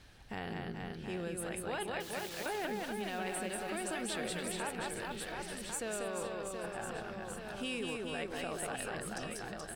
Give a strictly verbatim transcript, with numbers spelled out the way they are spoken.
And, and he was like, what? What? What? You know, I said, of course I'm sure. So, so he, like, fell silent.